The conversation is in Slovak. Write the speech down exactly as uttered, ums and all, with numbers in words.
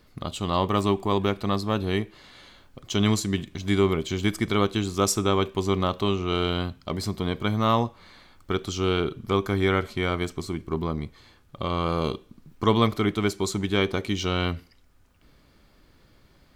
na čo, na obrazovku, alebo jak to nazvať, hej, čo nemusí byť vždy dobre. Čiže vždycky treba tiež zase dávať pozor na to, že aby som to neprehnal, pretože veľká hierarchia vie spôsobiť problémy. Uh, problém, ktorý to vie spôsobiť, je aj taký, že